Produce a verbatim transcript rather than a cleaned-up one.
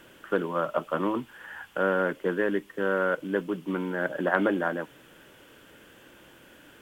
يكفلها القانون. كذلك لابد من العمل على